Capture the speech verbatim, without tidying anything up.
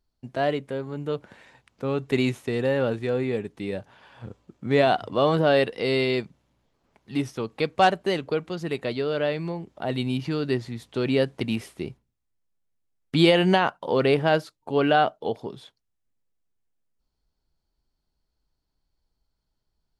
cantar y todo el mundo todo triste, era demasiado divertida. Vea, vamos a ver, eh, listo, ¿qué parte del cuerpo se le cayó a Doraemon al inicio de su historia triste? Pierna, orejas, cola, ojos.